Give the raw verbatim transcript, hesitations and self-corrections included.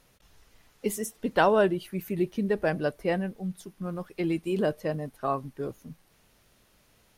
Es ist bedauerlich, wie viele Kinder beim Laternenumzug nur noch L E D-Laternen tragen dürfen.